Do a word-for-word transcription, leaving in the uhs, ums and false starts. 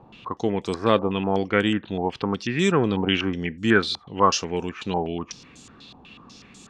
какому-то заданному алгоритму в автоматизированном режиме без вашего ручного учета,